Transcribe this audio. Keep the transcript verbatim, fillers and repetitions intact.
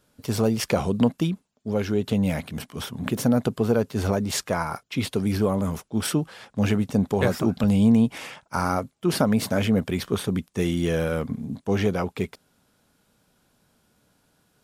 Z hľadiska hodnoty uvažujete nejakým spôsobom. Keď sa na to pozeráte z hľadiska čisto vizuálneho vkusu, môže byť ten pohľad Jasne. úplne iný. A tu sa my snažíme prispôsobiť tej požiadavke,